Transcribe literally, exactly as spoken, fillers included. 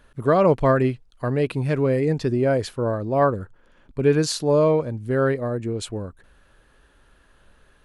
The Grotto Party are making headway into the ice for our larder, but it is slow and very arduous work.